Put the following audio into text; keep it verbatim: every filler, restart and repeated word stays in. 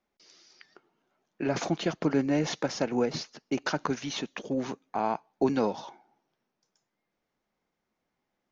La frontière polonaise passe à l'ouest et Cracovie se trouve à au nord.